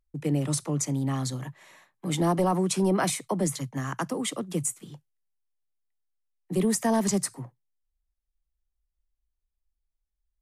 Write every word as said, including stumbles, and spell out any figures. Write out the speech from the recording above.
skupiny rozpolcený názor. Možná byla vůči něm až obezřetná, a to už od dětství. Vyrůstala v Řecku.